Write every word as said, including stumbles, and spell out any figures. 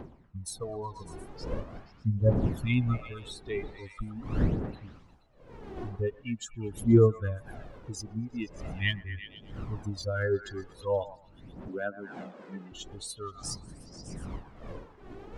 and so organized, that the fame of their state will be in and that each will feel that his immediate commander will desire to exalt rather than diminish his services.